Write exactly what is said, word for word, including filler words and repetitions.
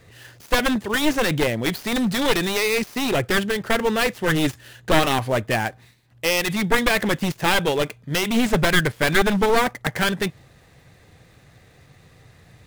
Seven threes in a game. We've seen him do it in the A A C. Like, there's been incredible nights where he's gone off like that. And if you bring back a Matisse Thybulle, like, maybe he's a better defender than Bullock. I kind of think